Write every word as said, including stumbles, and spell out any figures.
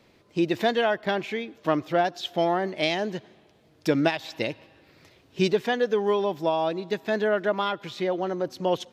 He defended our country from threats, foreign and domestic. He defended the rule of law, and he defended our democracy at one of its most